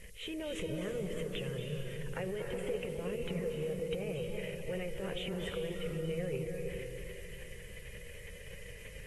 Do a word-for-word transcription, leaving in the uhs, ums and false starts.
She knows it now, said Johnny. I went to say goodbye to her the other day when I thought she was going to be married.